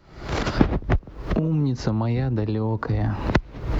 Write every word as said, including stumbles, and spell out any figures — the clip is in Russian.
умница моя далекая